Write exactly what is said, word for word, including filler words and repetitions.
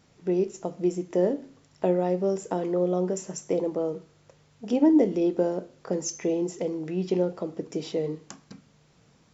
rates of visitor arrivals are no longer sustainable, given the labour constraints and regional competition.